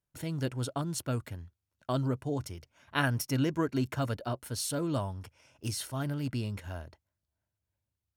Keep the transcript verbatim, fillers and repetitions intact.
Thing that was unspoken, unreported, and deliberately covered up for so long is finally being heard.